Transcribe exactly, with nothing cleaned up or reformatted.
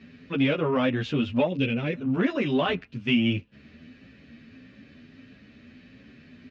One of the other riders who was involved in it, I really liked the